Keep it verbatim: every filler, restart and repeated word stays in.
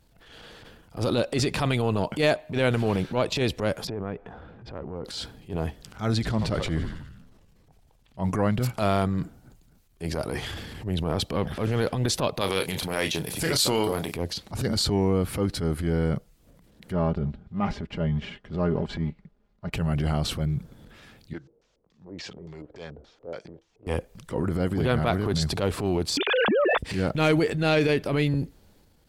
I was like, look, is it coming or not? Yeah, be there in the morning. Right, cheers, Brett. See you, mate. That's how it works, you know. How does he contact you? On Grindr? Um, exactly. It means my, I'm going to start diverting into my agent if you get some Grindr gigs. I think I saw a photo of your garden. Massive change, because I obviously I came around your house when you recently moved in. But yeah, got rid of everything. We're going now, backwards to go forwards. Yeah. No, we, no. They, I mean,